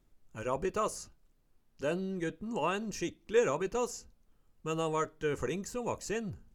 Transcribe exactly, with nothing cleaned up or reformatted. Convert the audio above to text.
Rabbitas. Den gutten var en skikkelig rabbitas, men han ble flink som voksen.